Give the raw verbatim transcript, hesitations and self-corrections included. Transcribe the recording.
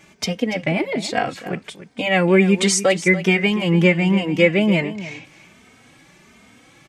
taken advantage of, which, you know, where you just like, you're giving and giving and giving and